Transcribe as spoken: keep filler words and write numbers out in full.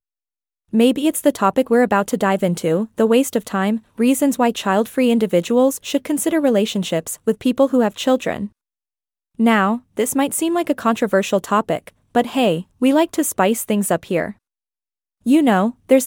Maybe it's the topic we're about to dive into, the waste of time, reasons why child-free individuals should consider relationships with people who have children. Now, this might seem like a controversial topic, but hey, we like to spice things up here. You know, there's